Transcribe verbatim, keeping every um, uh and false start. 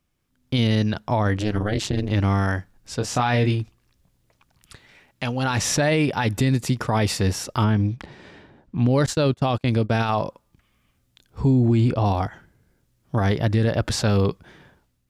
in our generation, in our society. And when I say identity crisis, I'm more so talking about who we are, right? I did an episode